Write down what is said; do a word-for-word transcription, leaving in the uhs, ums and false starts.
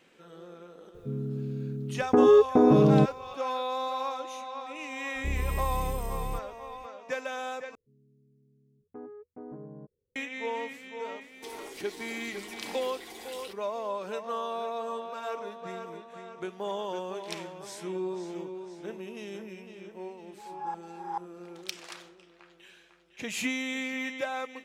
جماعت داشت می آمد دلم می گفتم که بی خود راه نامردی به ما این سو نمی افتد. کشیدم